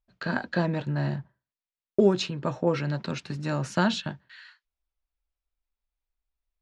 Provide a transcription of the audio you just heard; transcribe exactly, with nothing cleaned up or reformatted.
ка камерная, очень похожая на то, что сделал Саша.